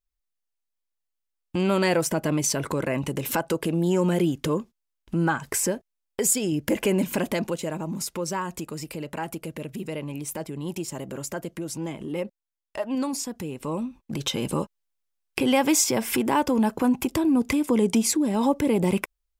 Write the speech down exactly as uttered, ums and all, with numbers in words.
Non ero stata messa al corrente del fatto che mio marito, Max, sì, perché nel frattempo ci eravamo sposati, così che le pratiche per vivere negli Stati Uniti sarebbero state più snelle, non sapevo, dicevo, che le avesse affidato una quantità notevole di sue opere da recapitare